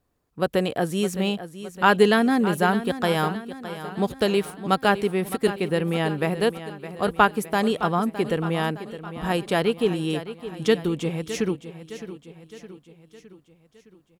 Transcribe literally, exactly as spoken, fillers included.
وطن عزیز میں عادلانہ نظام کے قیام، مختلف مکاتب فکر کے درمیان وحدت اور پاکستانی عوام کے درمیان بھائی چارے کے لیے جدوجہد شروع